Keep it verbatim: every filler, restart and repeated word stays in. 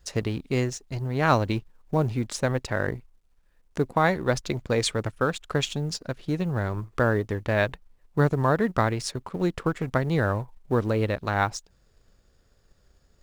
city is, in reality, one huge cemetery, the quiet resting place where the first Christians of heathen Rome buried their dead, where the martyred bodies so cruelly tortured by Nero were laid at last.